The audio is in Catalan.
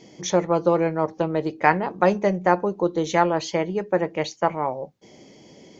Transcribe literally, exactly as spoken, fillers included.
conservadora nord-americana va intentar boicotejar la sèrie per aquesta raó.